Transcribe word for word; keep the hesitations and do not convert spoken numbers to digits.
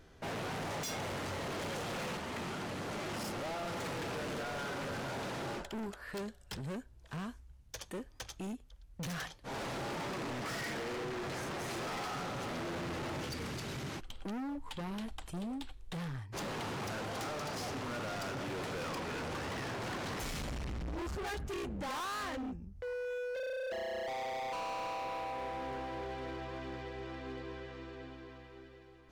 U H L A T I dan. Uhvati dan. Uhvati dan.